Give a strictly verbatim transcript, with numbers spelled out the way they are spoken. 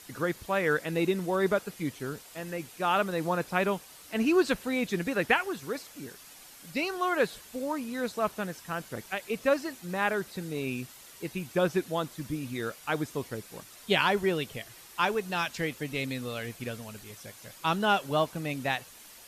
a great player, and they didn't worry about the future, and they got him, and they won a title, and he was a free agent to be. Like, that was riskier. Dame Lillard has four years left on his contract. It doesn't matter to me if he doesn't want to be here. I would still trade for him. Yeah, I really care. I would not trade for Damian Lillard if he doesn't want to be a Sixer. I'm not welcoming that.